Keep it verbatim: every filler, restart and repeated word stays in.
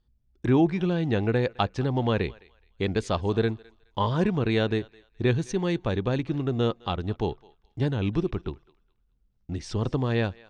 രോഗികളായ ഞങ്ങടെ അച്ഛനമ്മമാരെ എന്റെ സഹോദരൻ ആരും അറിയാതെ രഹസ്യമായി പരിപാലിക്കുന്നുണ്ടെന്ന് അറിഞ്ഞപ്പോ ഞാൻ അത്ഭുതപ്പെട്ടു. നിസ്വാർത്ഥമായ